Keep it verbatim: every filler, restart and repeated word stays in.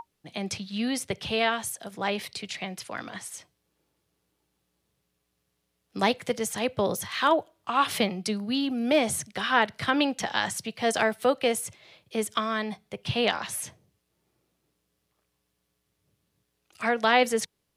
and to use the chaos of life to transform us. Like the disciples, how often do we miss God coming to us because our focus is on the chaos? Our lives as